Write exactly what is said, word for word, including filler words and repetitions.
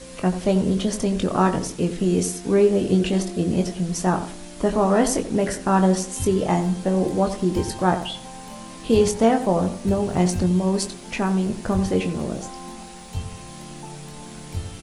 something interesting to others if he is really interested in it himself. The thoracic makes others see and feel what he describes. He is therefore known as the most charming conversationalist.